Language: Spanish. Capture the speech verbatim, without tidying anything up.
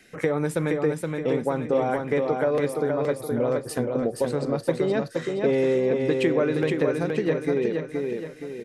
Porque honestamente, que honestamente en cuanto en a cuanto que he tocado a estoy más acostumbrado a que sean como cosas más pequeñas. Eh, de hecho, igual es lo interesante, ya que